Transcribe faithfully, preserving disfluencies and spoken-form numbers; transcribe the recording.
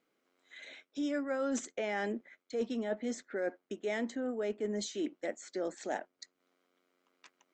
He arose and, taking up his crook, began to awaken the sheep that still slept.